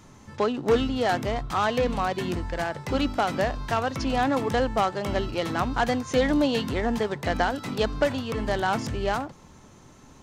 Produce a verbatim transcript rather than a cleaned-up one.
போய் ஒல்லியாக ஆளே மாறியிருக்கிறார். குறிப்பாக கவர்ச்சியான உடல் பாகங்கள் எல்லாம் அதன் செழுமையை இழந்து விட்டதால் எப்படி இருந்த லாஸ்லியா